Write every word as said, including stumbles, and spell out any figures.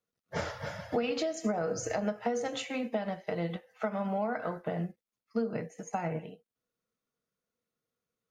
Wages rose, and the peasantry benefited from a more open, fluid society.